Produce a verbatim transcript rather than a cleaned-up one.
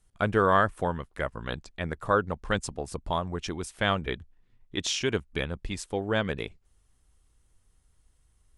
Under our form of government and the cardinal principles upon which it was founded, it should have been a peaceful remedy.